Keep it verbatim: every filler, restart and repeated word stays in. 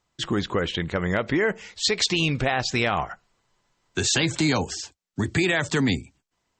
Quiz question coming up here. sixteen past the hour. The safety oath. Repeat after me.